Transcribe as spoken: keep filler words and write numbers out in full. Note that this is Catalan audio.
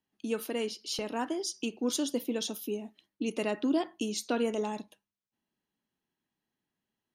i ofereix xerrades i cursos de filosofia, literatura i història de l'art.